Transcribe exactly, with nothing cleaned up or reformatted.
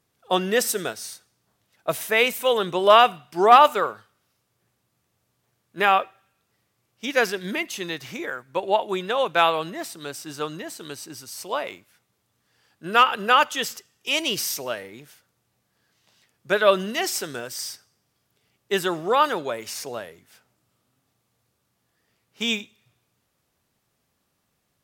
Onesimus, a faithful and beloved brother. Now, he doesn't mention it here, but what we know about Onesimus is Onesimus is a slave. Not, not just any slave, but Onesimus is a runaway slave. He